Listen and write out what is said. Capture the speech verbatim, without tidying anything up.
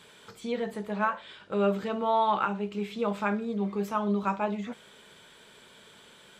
sortir, et cetera. Euh, vraiment avec les filles en famille, donc ça on n'aura pas du tout.